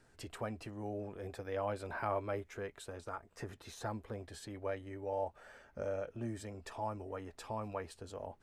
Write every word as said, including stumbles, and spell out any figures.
eighty twenty rule into the Eisenhower matrix. There's that activity sampling to see where you are uh, losing time or where your time wasters are.